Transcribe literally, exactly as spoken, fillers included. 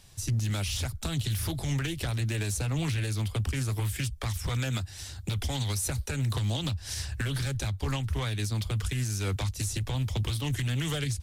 Type d'image certain qu'il faut combler car les délais s'allongent et les entreprises refusent parfois même de prendre certaines commandes. Le Greta, Pôle emploi et les entreprises participantes proposent donc une nouvelle expérience.